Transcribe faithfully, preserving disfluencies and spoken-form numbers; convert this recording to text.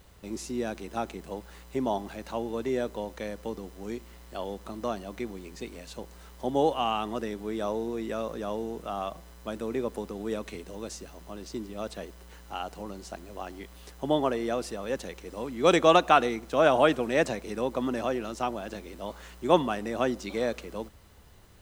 領詩啊，其他祈禱，希望係透過呢一個嘅佈道會，有更多人有機會認識耶穌，好唔好啊？我哋會有有有啊，為到呢個佈道會有祈禱嘅時候，我哋先至一齊啊討論神嘅話語，好唔好？我哋有時候一齊祈禱。如果你覺得隔離左右可以同你一齊祈禱，咁你可以兩三個人一齊祈禱。如果唔係，你可以自己嘅祈禱。